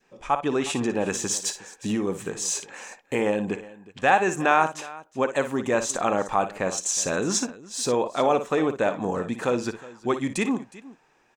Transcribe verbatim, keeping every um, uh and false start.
population geneticists' view of this. And that is not what every guest on our podcast says. So I want to play with that more, because what you didn't